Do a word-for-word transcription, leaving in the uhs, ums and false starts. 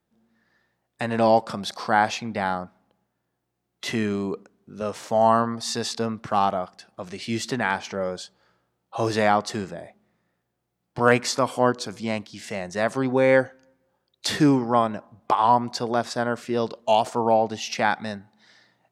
And it all comes crashing down to the farm system product of the Houston Astros, Jose Altuve. Breaks the hearts of Yankee fans everywhere. Two-run bomb to left center field off Aroldis Chapman.